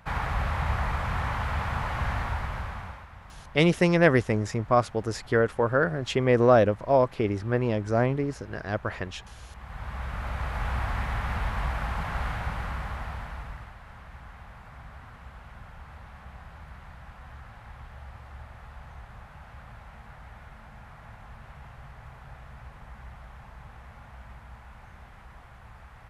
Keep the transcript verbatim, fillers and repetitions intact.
Anything and everything seemed possible to secure it for her, and she made light of all Katie's many anxieties and apprehensions.